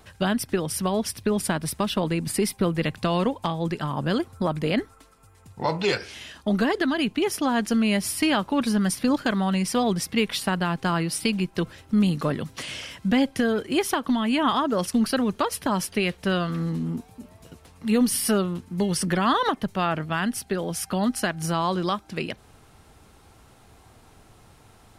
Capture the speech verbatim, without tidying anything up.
Ventspils valsts pilsētas pašvaldības izpildirektoru Aldi Ābeli. Labdien! Labdien! Un gaidam arī pieslēdzamies Sijā Kurzemes filharmonijas valdes priekšsādātāju Sigitu Mīgoļu. Bet uh, iesākumā, jā, Ābels kungs, varbūt pastāstiet, um, jums uh, būs grāmata par Ventspils koncertu zāli Latvija.